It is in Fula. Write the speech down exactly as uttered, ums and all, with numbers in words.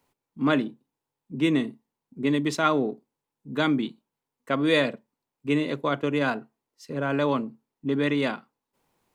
Mali, Guinée, Guinée-Bissau, Gambie, Cap-Vert, Guinée équatoriale, Sierra Leone, Liberia.